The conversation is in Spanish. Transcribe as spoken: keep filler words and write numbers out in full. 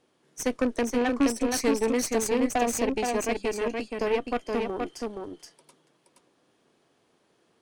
Se contempla la construcción de una estación para el servicio regional Victoria-Puerto Montt.